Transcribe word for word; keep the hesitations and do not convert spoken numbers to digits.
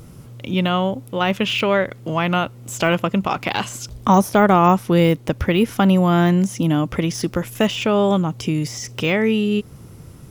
you know, life is short. Why not start a fucking podcast? I'll start off with the pretty funny ones, you know, pretty superficial, not too scary.